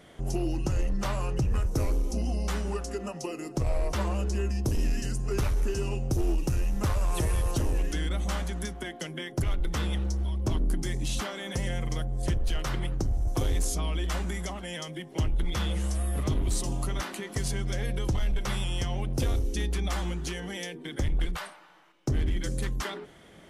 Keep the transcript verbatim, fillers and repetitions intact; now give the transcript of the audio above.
हो लेना नी मैं डाकू एक नंबर दा हां जेड़ी चीज ते रखे ओ हो लेना चौंदे रहां जिद्द ते कंडे कटनी अख दे इशारे ने रखे चटनी आए साले आउंदी गाने आंदी पंटनी रब सुख रखे किसे दे डिपेंड नहीं आओ चाचे जनाम जिवें ट्रेंड मेरी रखे कर